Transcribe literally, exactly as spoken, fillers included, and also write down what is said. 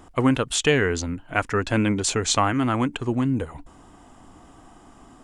I went upstairs, and after attending to Sir Simon, I went to the window.